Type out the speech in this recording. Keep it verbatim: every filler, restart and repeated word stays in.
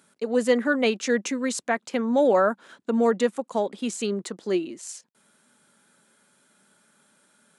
It was in her nature to respect him more, the more difficult he seemed to please.